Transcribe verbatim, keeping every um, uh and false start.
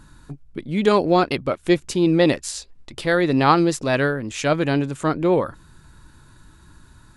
But you don't want it but fifteen minutes to carry the anonymous letter and shove it under the front door.